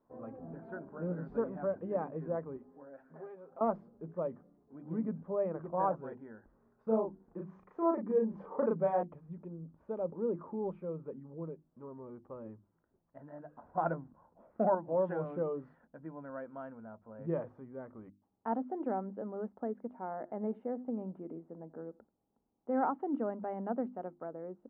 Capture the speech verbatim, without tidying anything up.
Like there's certain parameters. There's a certain par- yeah, exactly. Whereas us, it's like we, can, we could play in a closet right here. So it's sort of good and sort of bad because you can set up really cool shows that you wouldn't normally play. And then a lot of horrible, horrible shows, shows that people in their right mind would not play. Yes, exactly. Addison drums and Lewis plays guitar, and they share singing duties in the group. They are often joined by another set of brothers,